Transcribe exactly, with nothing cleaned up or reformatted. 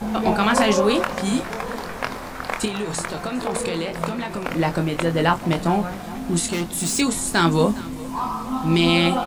On commence à jouer, puis t'es lousse. T'as comme ton squelette, comme la, com la comédie de l'art, mettons, où ce que tu sais où tu t'en vas, mais